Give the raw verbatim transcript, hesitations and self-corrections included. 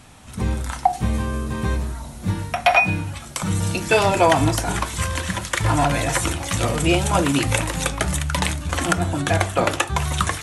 Y todo lo vamos a, a mover así, todo bien movidito. Vamos a juntar todo.